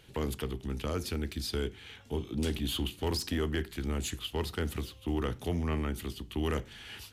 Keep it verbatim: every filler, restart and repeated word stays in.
planska dokumentacija, neki, se, neki su sportski objekti, znači sportska infrastruktura, komunalna infrastruktura,